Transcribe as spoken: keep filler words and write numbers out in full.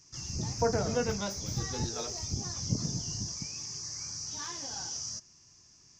photo